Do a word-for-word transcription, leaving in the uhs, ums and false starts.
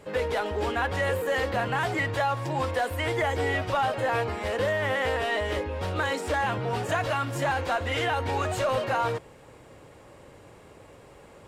Peke yangu nateseka, najitafuta, sijajipata, nielewe. Maisha yangu mchaka mchaka bila kuchoka.